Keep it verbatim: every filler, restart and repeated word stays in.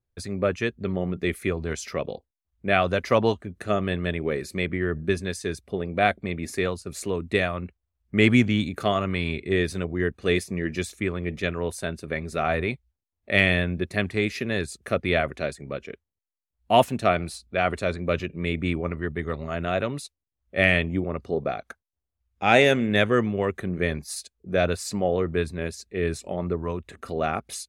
budget the moment they feel there's trouble. Now, that trouble could come in many ways. Maybe your business is pulling back. Maybe sales have slowed down. Maybe the economy is in a weird place and you're just feeling a general sense of anxiety. And the temptation is cut the advertising budget. Oftentimes, the advertising budget may be one of your bigger line items and you want to pull back. I am never more convinced that a smaller business is on the road to collapse